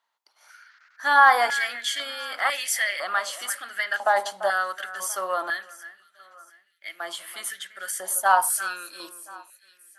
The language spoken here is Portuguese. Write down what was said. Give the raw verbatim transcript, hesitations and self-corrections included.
Ai, a gente. É isso, é, é mais difícil quando vem da parte da outra pessoa, né? É mais difícil de processar, assim, e